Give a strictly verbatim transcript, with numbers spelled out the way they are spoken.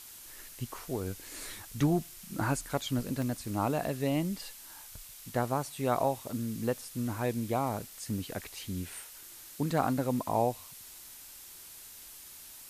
Wie cool. Du hast gerade schon das Internationale erwähnt. Da warst du ja auch im letzten halben Jahr ziemlich aktiv. Unter anderem auch